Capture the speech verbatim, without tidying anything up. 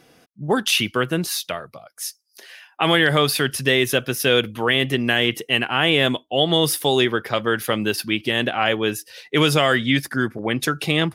we're cheaper than Starbucks. I'm one of your hosts for today's episode, Brandon Knight, and I am almost fully recovered from this weekend. I was, it was our youth group winter camp